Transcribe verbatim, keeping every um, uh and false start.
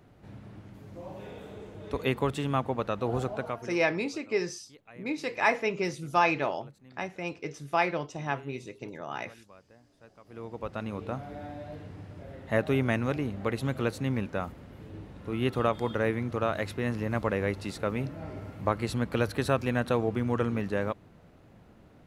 तो एक और चीज़ मैं आपको बताता हूँ, हो सकता है काफ़ी So लोग yeah, को music पता हो। is ये music I think is vital. IMD I think it's vital to have ये music in your क्लच वाली life. बात है, शायद काफ़ी लोगों को पता नहीं होता। है तो ये मैनुअल ही, बट इसमें क्लच नहीं मिलता। तो ये थोड़ा आपको ड्राइविंग थोड़ा एक्सपीरियंस लेना पड़ेगा इस चीज़ का भी। बाकी इसमें क्लच के साथ लेना चाहो वो भी मॉडल मिल जाएगा।